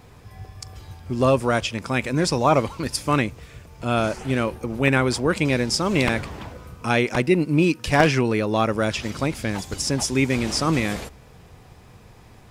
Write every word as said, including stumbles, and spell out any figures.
who love Ratchet and Clank, and there's a lot of them. It's funny. Uh, you know, when I was working at Insomniac, I, I didn't meet casually a lot of Ratchet and Clank fans, but since leaving Insomniac,